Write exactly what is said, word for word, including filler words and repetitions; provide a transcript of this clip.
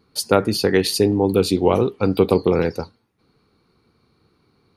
estat i segueix sent molt desigual en tot el planeta.